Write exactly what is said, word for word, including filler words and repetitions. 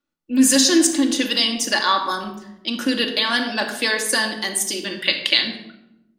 Musicians contributing to the album included Alan McPherson and Stephen Pitkin.